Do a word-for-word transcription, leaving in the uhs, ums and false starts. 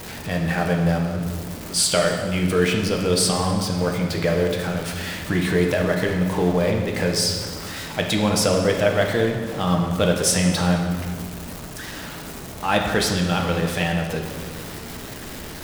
and having them start new versions of those songs and working together to kind of recreate that record in a cool way, because I do want to celebrate that record, um, but at the same time, I personally am not really a fan of the